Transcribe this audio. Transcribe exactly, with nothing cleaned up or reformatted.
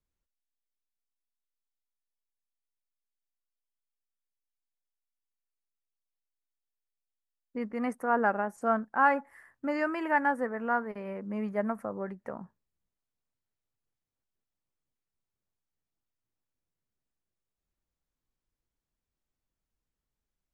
Sí, tienes toda la razón. Ay, me dio mil ganas de ver la de mi villano favorito.